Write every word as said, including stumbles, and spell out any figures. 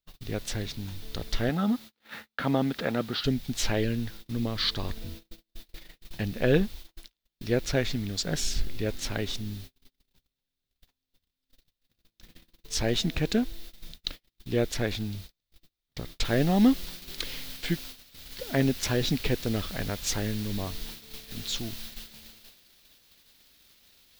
Leerzeichen Dateiname, kann man mit einer bestimmten Zeilennummer starten. N L, Leerzeichen minus S, Leerzeichen Zeichenkette, Leerzeichen Dateiname, fügt eine Zeichenkette nach einer Zeilennummer hinzu.